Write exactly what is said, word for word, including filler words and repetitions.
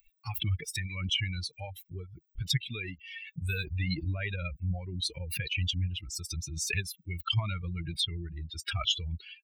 aftermarket standalone tuners off with particularly the the later models of factory engine management systems, as, as we've kind of alluded to already and just touched on.